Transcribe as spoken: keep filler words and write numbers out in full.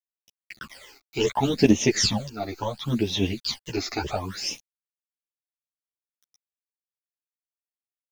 Il compte des sections dans les cantons de Zurich et de Schaffhouse.